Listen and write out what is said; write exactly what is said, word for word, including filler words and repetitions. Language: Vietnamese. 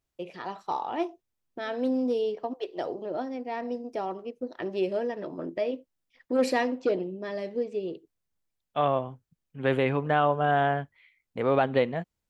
thì khá là khó đấy. Mà mình thì không biết nấu nữa nên ra mình chọn cái phương án dễ hơn là nấu món Tây, vừa sang chảnh mà lại vừa dễ. Ờ, về về hôm nào mà nếu mà bạn rảnh á